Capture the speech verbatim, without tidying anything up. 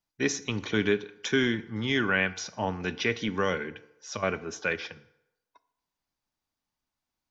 This included two new ramps on the Jetty Road side of the station.